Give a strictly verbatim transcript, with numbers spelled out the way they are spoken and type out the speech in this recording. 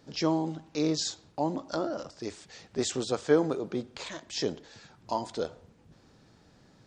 John is on earth. If this was a film, it would be captioned after